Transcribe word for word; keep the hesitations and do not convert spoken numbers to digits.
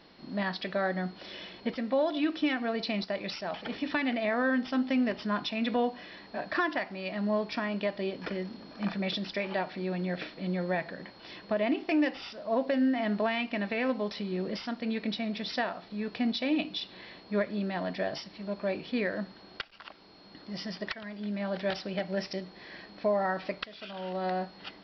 master gardener. It's in bold. You can't really change that yourself. If you find an error in something that's not changeable, uh, contact me and we'll try and get the, the information straightened out for you in your in your record. But anything that's open and blank and available to you is something you can change yourself. You can change your email address. If you look right here, this is the current email address we have listed for our fictional uh,